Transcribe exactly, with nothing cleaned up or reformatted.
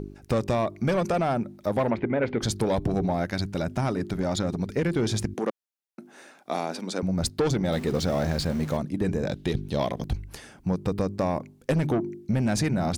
Tota, meillä on tänään varmasti menestyksestä tullaan puhumaan ja käsittelemään tähän liittyviä asioita, mutta erityisesti puhutaan semmoiseen mun mielestä tosi mielenkiintoiseen aiheeseen, mikä on identiteetti ja arvot. Mutta tota, ennen kuin mennään sinne asti,